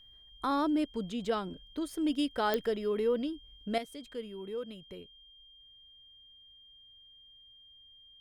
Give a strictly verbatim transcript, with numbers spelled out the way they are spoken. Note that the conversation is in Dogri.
हां में पुज्जी जाह्ङ तुस मिगी काल करी ओड़ेओ नी मैसेज करी ओड़ेओ नेईं ते